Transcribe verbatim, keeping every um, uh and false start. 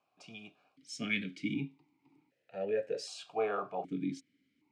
t sine of t. Uh, we have to square both of these.